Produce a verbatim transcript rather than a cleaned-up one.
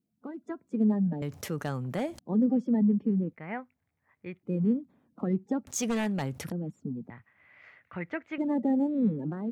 걸쩍지근한 말투 가운데 어느 것이 맞는 표현일까요? 이때는 걸쩍지근한 말투가 맞습니다. 걸쩍지근하다는 말